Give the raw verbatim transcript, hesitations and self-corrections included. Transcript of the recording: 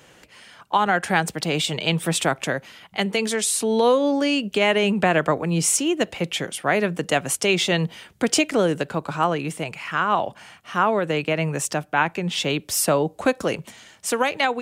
on our transportation infrastructure, and things are slowly getting better. But when you see the pictures, right, of the devastation, particularly the Coquihalla, you think, how? How are they getting this stuff back in shape so quickly? So right now, we